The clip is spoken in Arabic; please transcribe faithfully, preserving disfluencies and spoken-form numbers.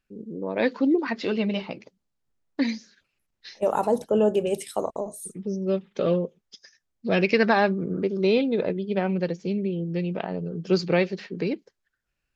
اللي ورايا كله محدش يقول لي اعملي حاجه. ايوه، عملت كل واجباتي خلاص. بالظبط اه. بعد كده بقى بالليل بيبقى بيجي بقى مدرسين بيدوني بقى دروس برايفت في البيت.